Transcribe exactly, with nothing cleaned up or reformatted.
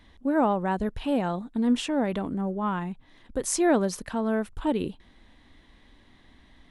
We're all rather pale, and I'm sure I don't know why, but Cyril is the color of putty.